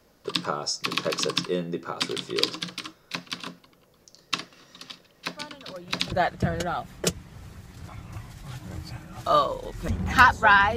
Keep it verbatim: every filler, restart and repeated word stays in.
the pass the text that's in the password field. Or you forgot to turn it off. Oh, okay. Hot ride.